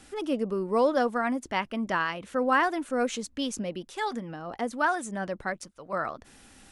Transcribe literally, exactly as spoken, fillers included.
The Gigaboo rolled over on its back and died, for wild and ferocious beasts may be killed in Mo as well as in other parts of the world.